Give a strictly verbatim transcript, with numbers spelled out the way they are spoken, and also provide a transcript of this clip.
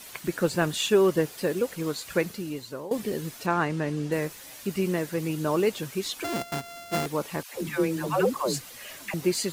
because I'm sure that, uh, look, he was twenty years old at the time, and uh, he didn't have any knowledge or history of what happened during the Holocaust. And this is